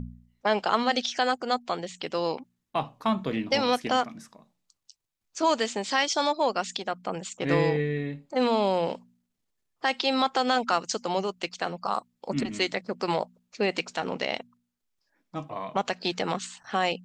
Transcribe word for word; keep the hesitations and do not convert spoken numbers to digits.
なんかあんまり聞かなくなったんですけど、あ、カントリーので方が好きだったもまた、んですか？そうですね、最初の方が好きだったんですけど、えでも、最近またなんかちょっと戻ってきたのか、ー、うんう落ち着いたん。曲も増えてきたので、なんか、また聞いてます。はい。